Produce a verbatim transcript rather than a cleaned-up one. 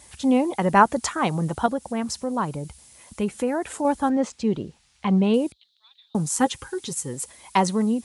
afternoon, at about the time when the public lamps were lighted, they fared forth on this duty, and made and brought home such purchases as were needful